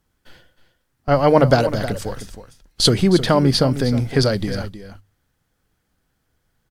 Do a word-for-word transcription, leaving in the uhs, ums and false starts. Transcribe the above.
I, I want to bat it back and forth. So he would tell me something, his idea.